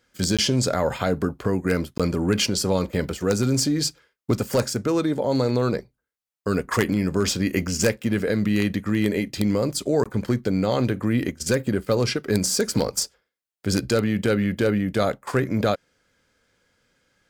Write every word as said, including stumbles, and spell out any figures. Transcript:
Physicians, our hybrid programs blend the richness of on-campus residencies with the flexibility of online learning. Earn a Creighton University Executive M B A degree in eighteen months or complete the non-degree Executive Fellowship in six months. Visit w w w dot creighton dot com.